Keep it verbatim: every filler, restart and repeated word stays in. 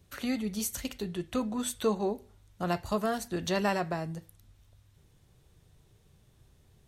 chef-lieu du district de Toguz Toro dans la province de Jalal-Abad.